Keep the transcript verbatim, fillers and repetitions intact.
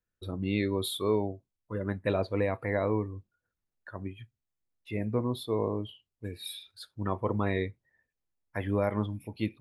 los amigos, o obviamente la soledad pega duro. En cambio, yo- yéndonos todos, pues es como una forma de ayudarnos un poquito.